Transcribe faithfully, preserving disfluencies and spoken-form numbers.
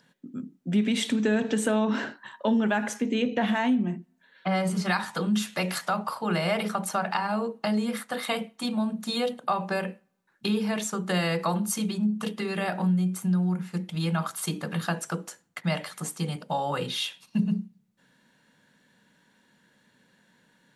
Wie bist du dort so unterwegs bei dir daheim? Äh, es ist recht unspektakulär. Ich habe zwar auch eine Lichterkette montiert, aber eher so den ganzen Winter durch und nicht nur für die Weihnachtszeit. Aber ich habe jetzt gerade gemerkt, dass die nicht an ist.